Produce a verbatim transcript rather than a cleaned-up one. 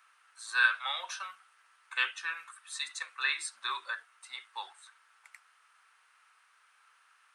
The motion capturing system, please do a T-pose.